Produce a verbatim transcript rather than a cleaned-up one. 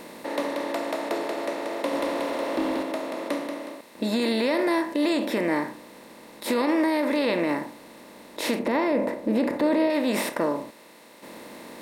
Елена Ликина. «Темное время». Читает Виктория Вискал.